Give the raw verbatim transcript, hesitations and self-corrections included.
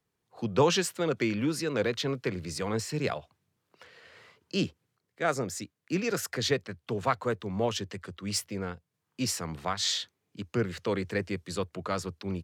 художествената илюзия, наречена телевизионен сериал. И, казвам си, или разкажете това, което можете като истина и съм ваш, и първи, втори и трети епизод показват уникално